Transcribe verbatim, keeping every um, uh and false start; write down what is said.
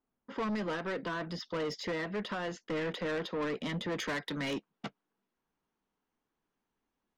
Perform elaborate dive displays to advertise their territory and to attract a mate.